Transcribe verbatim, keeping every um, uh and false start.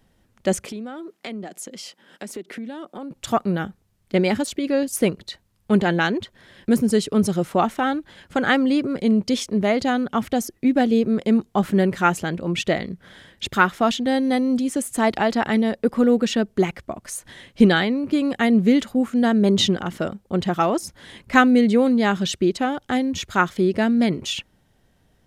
Das Klima ändert sich. Es wird kühler und trockener. Der Meeresspiegel sinkt. Und an Land müssen sich unsere Vorfahren von einem Leben in dichten Wäldern auf das Überleben im offenen Grasland umstellen. Sprachforschende nennen dieses Zeitalter eine ökologische Blackbox. Hinein ging ein wildrufender Menschenaffe und heraus kam Millionen Jahre später ein sprachfähiger Mensch.